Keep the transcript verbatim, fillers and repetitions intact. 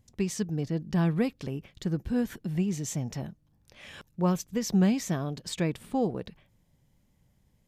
be submitted directly to the Perth Visa Centre. Whilst this may sound straightforward,